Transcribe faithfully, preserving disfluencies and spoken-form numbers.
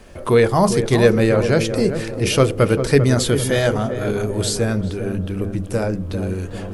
Cohérence et quelle est la meilleure G H T. Les choses peuvent très bien se faire euh, au sein de, de l'hôpital de